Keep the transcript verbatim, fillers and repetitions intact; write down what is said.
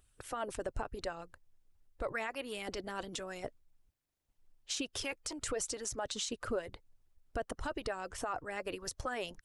fun for the puppy dog, but Raggedy Ann did not enjoy it. She kicked and twisted as much as she could, but the puppy dog thought Raggedy was playing